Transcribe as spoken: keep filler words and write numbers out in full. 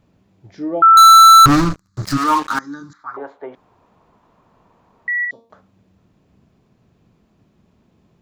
Jurong, Jurong Island Fire Station.